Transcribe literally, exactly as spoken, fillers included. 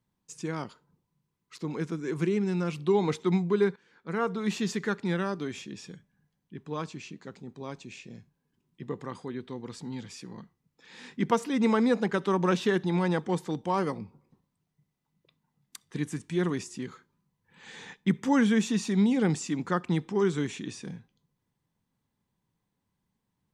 что это временный наш дом, и что мы были радующиеся, как не радующиеся, и плачущие, как не плачущие, ибо проходит образ мира сего. И последний момент, на который обращает внимание апостол Павел, тридцать первый стих. «И пользующийся миром сим, как не пользующийся,